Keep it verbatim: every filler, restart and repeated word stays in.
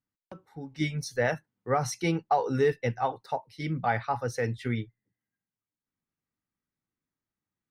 After Pugin's death, Ruskin outlived and out-taught him by half a century.